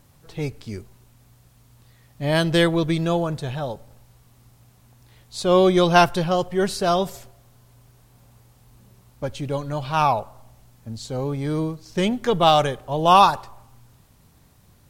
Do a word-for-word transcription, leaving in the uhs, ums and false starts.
take you. And there will be no one to help. So you'll have to help yourself, but you don't know how. And so you think about it a lot.